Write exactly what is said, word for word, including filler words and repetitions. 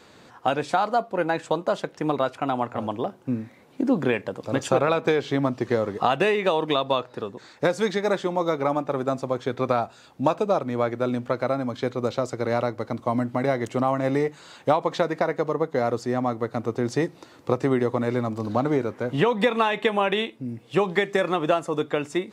ಆದರೆ ಶಾರದಾಪುರಿನಾಗಿ ಸ್ವಂತ ಶಕ್ತಿ ಮೇಲೆ ರಾಜಕಾರಣ ಮಾಡ್ಕೊಂಡು ಬಂದ್ಲ, ಇದು ಗ್ರೇಟ್. ಅದು ಸರಳತೆ, ಶ್ರೀಮಂತಿಕೆ ಅವ್ರಿಗೆ, ಅದೇ ಈಗ ಅವ್ರಿಗೆ ಲಾಭ ಆಗ್ತಿರೋದು. ಎಸ್ ವೀಕ್ಷಕರ, ಶಿವಮೊಗ್ಗ ಗ್ರಾಮಾಂತರ ವಿಧಾನಸಭಾ ಕ್ಷೇತ್ರದ ಮತದಾರ ನೀವಾಗಿದ್ದಲ್ಲಿ ನಿಮ್ಮ ಪ್ರಕಾರ ನಿಮ್ಮ ಕ್ಷೇತ್ರದ ಶಾಸಕರು ಯಾರಾಗಬೇಕಂತ ಕಾಮೆಂಟ್ ಮಾಡಿ. ಹಾಗೆ ಚುನಾವಣೆಯಲ್ಲಿ ಯಾವ ಪಕ್ಷ ಅಧಿಕಾರಕ್ಕೆ ಬರಬೇಕು, ಯಾರು ಸಿ ಎಂ ಆಗ್ಬೇಕಂತ ತಿಳಿಸಿ. ಪ್ರತಿ ವಿಡಿಯೋ ಕೊನೆಯಲ್ಲಿ ನಮ್ದೊಂದು ಮನವಿ ಇರುತ್ತೆ, ಯೋಗ್ಯರನ್ನ ಆಯ್ಕೆ ಮಾಡಿ ಯೋಗ್ಯತೆಯರನ್ನ ವಿಧಾನಸೌಧಕ್ಕೆ ಕಳಿಸಿ.